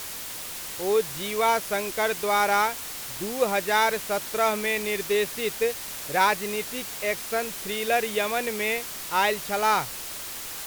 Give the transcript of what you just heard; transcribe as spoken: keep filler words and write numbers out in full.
ओ जीवा शङ्कर द्वारा दू हजार सत्रहमे निर्देशित राजनीतिक एक्शन थ्रिलर यमनमे आयल छलाह।